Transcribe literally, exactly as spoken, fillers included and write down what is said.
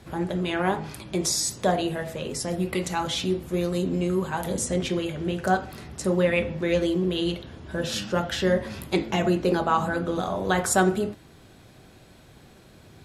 on the mirror and study her face. Like, you could tell she really knew how to accentuate her makeup to where it really made her structure and everything about her glow. Like, some people